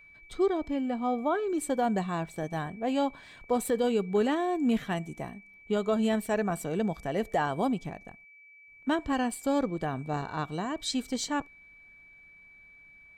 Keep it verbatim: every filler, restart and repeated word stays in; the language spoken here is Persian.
تو را پله ها وای می‌ایستادن به حرف زدن و یا با صدای بلند می‌خندیدن یا گاهی هم سر مسائل مختلف دعوا می‌کردن. من پرستار بودم و اغلب شیفت شب